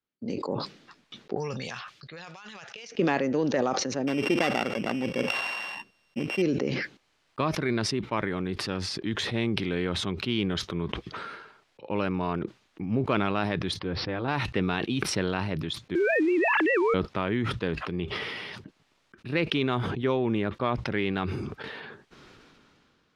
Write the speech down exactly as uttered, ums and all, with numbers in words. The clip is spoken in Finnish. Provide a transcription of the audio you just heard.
niin kuin pulmia. Kyllähän vanhemmat keskimäärin tuntee lapsensa, en mä nyt sitä tarkoita, mutta, mutta silti. Katriina Sipari on itse asiassa yksi henkilö, jos on kiinnostunut olemaan mukana lähetystyössä ja lähtemään itse lähetystyössä, ottaa yhteyttä, niin Regina, Jouni ja Katriina,